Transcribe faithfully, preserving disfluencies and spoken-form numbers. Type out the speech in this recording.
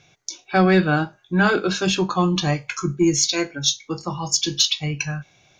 However, no official contact could be established with the hostage-taker.